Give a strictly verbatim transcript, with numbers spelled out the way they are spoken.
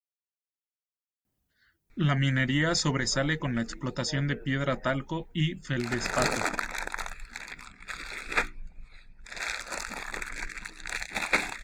La minería sobresale con la explotación de piedra talco y feldespato.